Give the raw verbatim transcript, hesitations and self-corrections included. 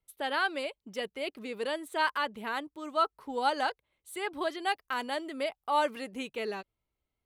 रेस्तराँमे जतेक विवरणसँ आ ध्यानपूर्वक खुऔलक से भोजनक आनन्दमे आओर वृद्धि कयलक।